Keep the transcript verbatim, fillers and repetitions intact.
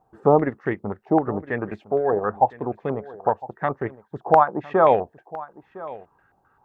Affirmative treatment of children with gender dysphoria at hospital clinics across the country was quietly shelved.